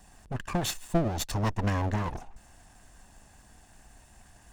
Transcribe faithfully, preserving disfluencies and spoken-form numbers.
would cause fools to let the man go.